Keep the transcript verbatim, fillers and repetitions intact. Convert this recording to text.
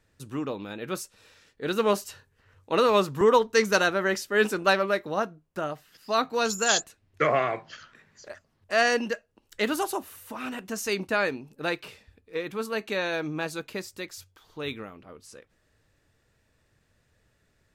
was brutal, man. It was, it was the most, one of the most brutal things that I've ever experienced in life. I'm like, what the fuck was that? Stop. And it was also fun at the same time. Like, it was like a masochistic playground, I would say.